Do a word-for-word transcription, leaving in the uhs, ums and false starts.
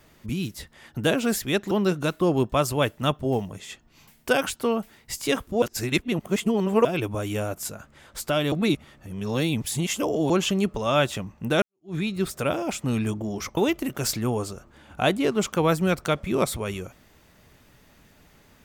бить. Даже светлых готовы позвать на помощь. Так что с тех пор церебим качнун врали бояться. Стали мы, милоим, с ничего больше не плачем. Даже увидев страшную лягушку, вытри-ка слезы, а дедушка возьмет копье свое